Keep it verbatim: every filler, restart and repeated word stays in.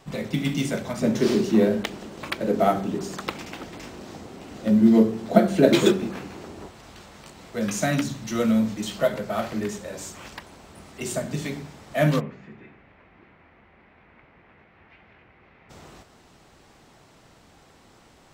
The activities are concentrated here at the Biopolis. And we were quite flattered when Science Journal described the Biopolis as a scientific emerald city.